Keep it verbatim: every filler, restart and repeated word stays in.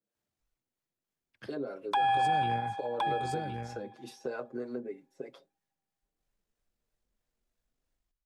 Genelde Güzel zaten ya. fuarlara da Güzel ya. gitsek, iş seyahatlerine de gitsek